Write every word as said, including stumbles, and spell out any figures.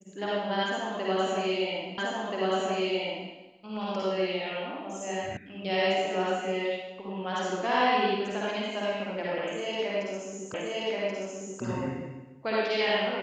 la mudanza no te va a salir en un montón de dinero, ¿no? O sea, ya este va a ser como más local y, pues, también está mi familia por ahí cerca, entonces es como cualquiera, ¿no?